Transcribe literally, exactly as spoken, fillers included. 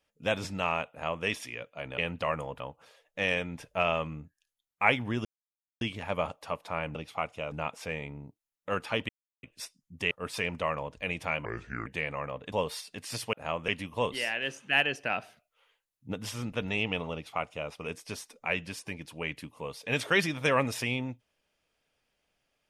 That is not how they see it. I know, and Darnold don't. And um, I really have a tough time Nick's podcast not saying or typing Dan or Sam Darnold anytime I hear Dan Arnold. It's close. It's just how they do close. Yeah, it is, that is tough. This isn't the Name Analytics podcast, but it's just I just think it's way too close. And it's crazy that they're on the same